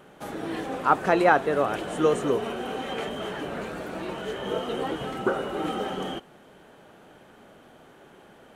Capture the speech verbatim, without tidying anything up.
आप खाली आते रहो, स्लो स्लो।